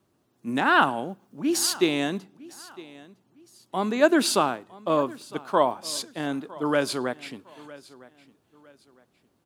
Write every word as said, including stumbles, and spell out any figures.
Now we stand on the other side of the cross and the resurrection.